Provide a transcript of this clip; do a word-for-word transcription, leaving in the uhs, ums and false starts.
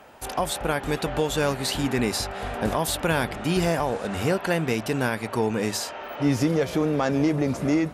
Afspraak met de bosuilgeschiedenis. Een afspraak die hij al een heel klein beetje nagekomen is. Die zingen schon mijn lievelingslied.